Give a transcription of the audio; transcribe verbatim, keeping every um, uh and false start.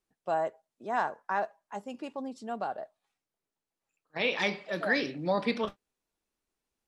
but yeah, I, I think people need to know about it. Right. I agree. More people